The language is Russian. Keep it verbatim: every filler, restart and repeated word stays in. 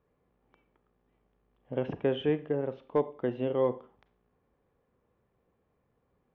расскажи гороскоп козерог